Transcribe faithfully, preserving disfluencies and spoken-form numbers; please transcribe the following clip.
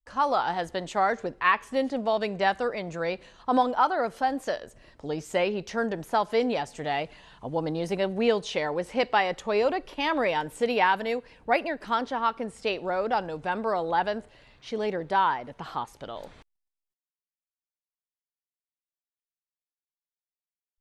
Cullah has been charged with accident involving death or injury, among other offenses. Police say he turned himself in yesterday. A woman using a wheelchair was hit by a Toyota Camry on City Avenue, right near Conshohocken State Road on November eleventh. She later died at the hospital.